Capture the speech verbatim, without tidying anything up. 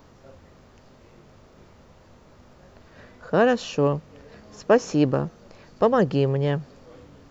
хорошо спасибо помоги мне